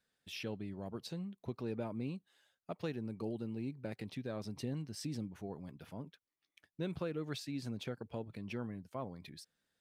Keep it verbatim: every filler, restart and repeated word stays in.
Shelby Robertson. Quickly about me. I played in the Golden League back in two thousand ten, the season before it went defunct. Then played overseas in the Czech Republic and Germany the following two seasons.